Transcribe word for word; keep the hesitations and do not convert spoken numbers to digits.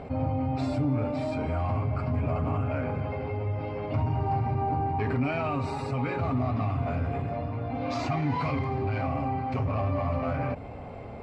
सूरज से आंख मिलाना है, एक नया सवेरा लाना है, संकल्प नया दोहराना है।